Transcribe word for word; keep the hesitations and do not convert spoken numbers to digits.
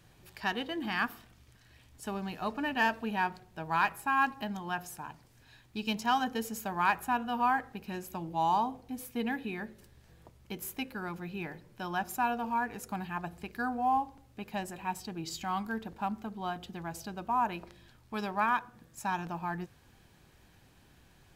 cut it in half. So when we open it up, we have the right side and the left side. You can tell that this is the right side of the heart because the wall is thinner here. It's thicker over here. The left side of the heart is going to have a thicker wall because it has to be stronger to pump the blood to the rest of the body, where the right side of the heart is